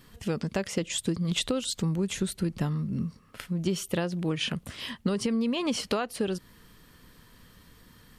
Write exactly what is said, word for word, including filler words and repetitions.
Он и так себя чувствует ничтожеством, будет чувствовать там в десять раз больше. Но, тем не менее, ситуацию раз...